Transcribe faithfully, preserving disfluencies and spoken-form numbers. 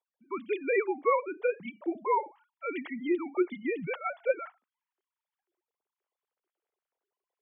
L'hôtel de l'aéroport de Tasdy-Concan, avec une liaison quotidienne vers Astana.